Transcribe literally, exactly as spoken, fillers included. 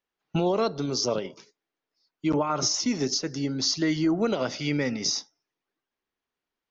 Murad Meẓri, yewɛeṛ s tidet ad d-yemmeslay yiwen ɣef yiman-is.